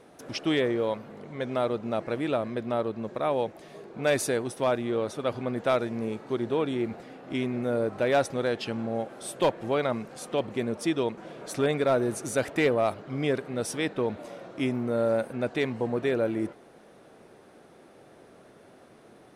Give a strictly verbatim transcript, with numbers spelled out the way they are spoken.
spoštujejo mednarodna pravila, mednarodno pravo, naj se ustvarijo seveda humanitarni koridorji in da jasno rečemo stop vojnam, stop genocidu. Slovenj Gradec zahteva mir na svetu in na tem bomo delali.